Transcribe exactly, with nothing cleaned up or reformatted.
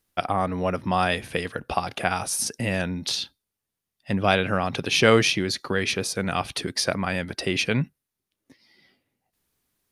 on one of my favorite podcasts and invited her onto the show. She was gracious enough to accept my invitation.